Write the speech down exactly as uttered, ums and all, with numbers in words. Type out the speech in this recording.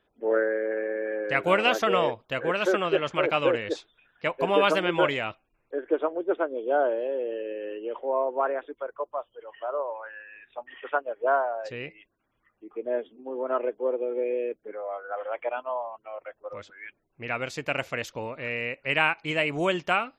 Pues... ¿Te acuerdas o no? ¿Te acuerdas o no de los marcadores? ¿Cómo vas de memoria? Es que son muchos años ya, ¿eh? Yo he jugado varias Supercopas, pero claro, eh, son muchos años ya. Sí. Y, y tienes muy buenos recuerdos de... Pero la verdad que ahora no, no recuerdo pues, muy bien. Mira, a ver si te refresco. Eh, era ida y vuelta